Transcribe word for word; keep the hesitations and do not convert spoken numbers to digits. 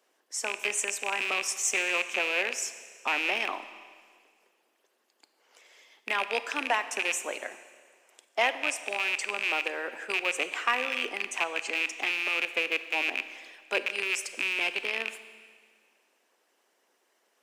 So this is why most serial killers are male. Now, we'll come back to this later. Ed was born to a mother who was a highly intelligent and motivated woman, but used negative